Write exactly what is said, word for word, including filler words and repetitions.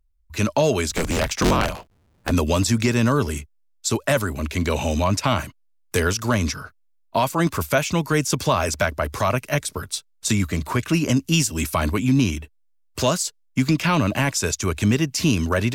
can always go the extra mile, and the ones who get in early so everyone can go home on time. There's Grainger, offering professional-grade supplies backed by product experts so you can quickly and easily find what you need. Plus, you can count on access to a committed team ready to